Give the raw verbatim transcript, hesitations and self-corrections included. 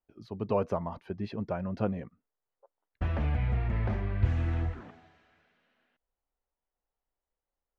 so bedeutsam macht für dich und dein Unternehmen.